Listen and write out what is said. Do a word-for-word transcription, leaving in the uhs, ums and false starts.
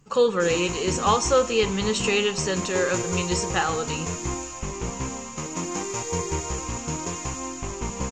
Kolvereid is also the administrative center of the municipality.